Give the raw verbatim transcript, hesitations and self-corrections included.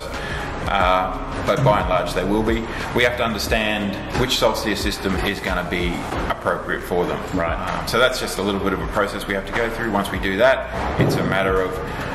Uh, but by and large they will be. We have to understand which Solstice system is going to be appropriate for them. Right. Um, so that's just a little bit of a process we have to go through. Once we do that, it's a matter of